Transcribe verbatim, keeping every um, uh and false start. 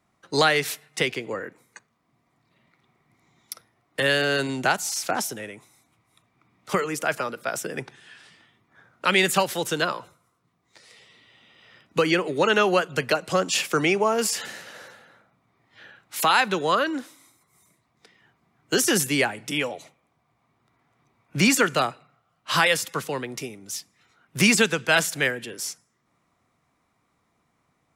life-taking word. And that's fascinating. Or at least I found it fascinating. I mean, it's helpful to know. But you don't want to know what the gut punch for me was? Five to one? This is the ideal. These are the highest performing teams. These are the best marriages.